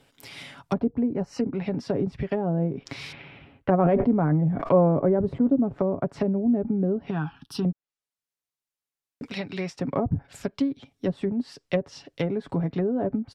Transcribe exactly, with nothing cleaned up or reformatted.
Og det blev jeg simpelthen så inspireret af. Der var rigtig mange, og, og jeg besluttede mig for at tage nogle af dem med her til en simpelthen læse dem op, fordi jeg synes, at alle skulle have glæde af dem.